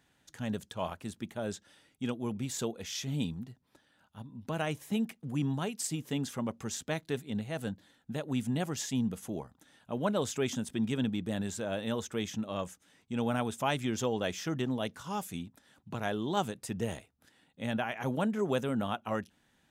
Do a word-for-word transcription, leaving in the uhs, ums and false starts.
kind of talk is because, you know, we'll be so ashamed. Um, but I think we might see things from a perspective in heaven that we've never seen before. Uh, one illustration that's been given to me, Ben, is uh, an illustration of, you know, when I was five years old, I sure didn't like coffee, but I love it today. And I, I wonder whether or not our